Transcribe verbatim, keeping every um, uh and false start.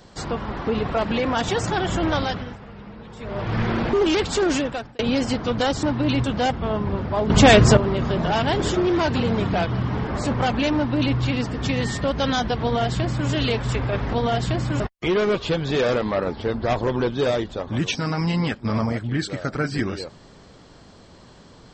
Чтобы были проблемы, а сейчас хорошо наладилось, ничего. Легче уже как-то ездить туда, мы были туда, получается у них это. А раньше не могли никак. Все проблемы были, через, через что-то надо было, а сейчас уже легче, как было, а сейчас уже... Лично на мне нет, но на моих близких отразилось.